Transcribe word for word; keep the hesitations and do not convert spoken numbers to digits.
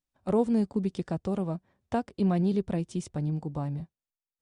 ровные кубики которого так и манили пройтись по ним губами.